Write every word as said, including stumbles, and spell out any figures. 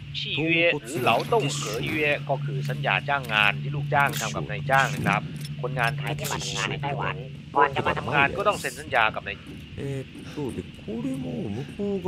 契约หรือเหลาต้งเขยเย่ก็คือสัญญาจ้างงานที่ลูกจ้างทำกับนายจ้างนะครับคนงานไทยที่มาทำงานในไต้หวันก่อนจะมาทำงานก็ต้องเซ็นสัญญากับนาย